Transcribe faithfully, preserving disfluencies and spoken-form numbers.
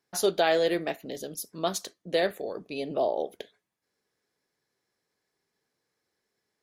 Vasodilator mechanisms must therefore be involved.